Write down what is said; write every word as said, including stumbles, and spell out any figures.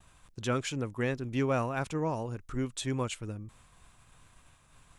The junction of Grant and Buell, after all, had proved too much for them.